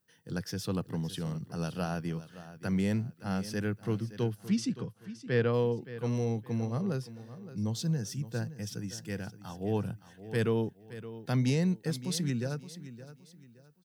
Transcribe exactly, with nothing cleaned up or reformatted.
el acceso a la promoción, a la radio, también a hacer el producto físico. Pero como, como hablas, no se necesita esa disquera ahora. Pero también es posibilidad